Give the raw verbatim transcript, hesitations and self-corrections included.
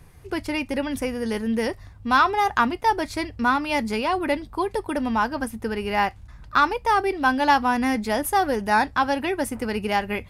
பச்சனை திருமணம் செய்ததிலிருந்து மாமனார் அமிதாப் பச்சன் மாமியார் ஜெயாவுடன் கூட்டு குடும்பமாக வசித்து வருகிறார். அமிதாபின் பங்களாவான ஜல்சாவில் தான் அவர்கள் வசித்து வருகிறார்கள்.